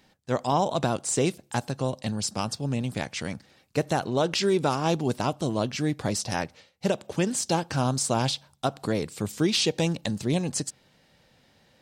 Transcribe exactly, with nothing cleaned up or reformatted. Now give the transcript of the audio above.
They're all about safe, ethical, and responsible manufacturing. Get that luxury vibe without the luxury price tag. Hit up quince.com slash upgrade for free shipping and three sixty.